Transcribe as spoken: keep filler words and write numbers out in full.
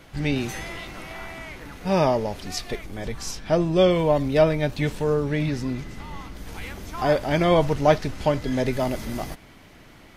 Me. Oh, I love these fake medics. Hello, I'm yelling at you for a reason. I, I know I would like to point the medic gun at my